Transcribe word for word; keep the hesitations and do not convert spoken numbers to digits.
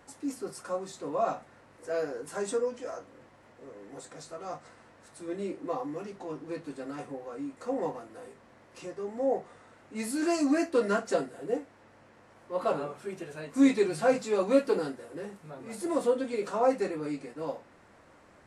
スピースを使う人は最初のうちはもしかしたら普通に、まあ、あんまりこうウェットじゃない方がいいかもわかんないけども、いずれウェットになっちゃうんだよね。わかる？吹いてる最中吹いてる最中はウェットなんだよね。まあまあ、いつもその時に乾いてればいいけど。